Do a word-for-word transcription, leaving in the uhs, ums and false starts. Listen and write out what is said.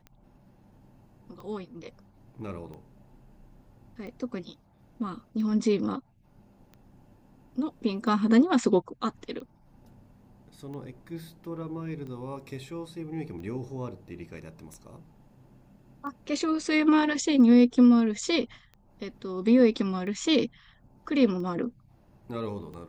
のが多いんで、なるほど。はい、特に、まあ、日本人は、の敏感肌にはすごく合ってる。そのエクストラマイルドは化粧水も乳液も両方あるっていう理解で合ってますか？あ、化粧水もあるし、乳液もあるし、えっと、美容液もあるし、クリームもある。なるほどなる